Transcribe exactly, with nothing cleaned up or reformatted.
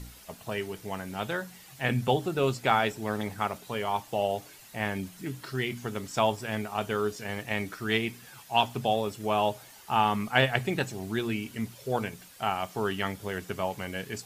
play with one another. And both of those guys learning how to play off ball and create for themselves and others, and, and create off the ball as well. Um, I, I think that's really important uh, for a young player's development,